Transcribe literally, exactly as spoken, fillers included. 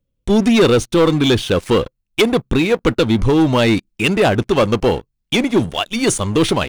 പുതിയ റെസ്റ്റോറന്റിലെ ഷെഫ് എന്റെ പ്രിയപ്പെട്ട വിഭവവുമായി എന്റെ അടുത്ത് വന്നപ്പോ എനിക്ക് വലിയ സന്തോഷമായി.